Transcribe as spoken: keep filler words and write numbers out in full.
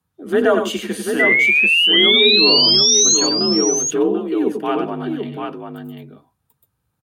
Wydał cichy wydał cichy swoją jej dłoń, pociągnął ją w dół i upadła na niego.